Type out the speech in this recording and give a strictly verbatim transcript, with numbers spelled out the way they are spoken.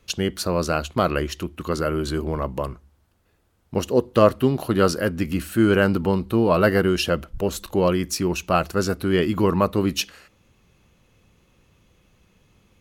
népszavazást már le is tudtuk az előző hónapban. Most ott tartunk, hogy az eddigi fő rendbontó, a legerősebb posztkoalíciós párt vezetője Igor Matovics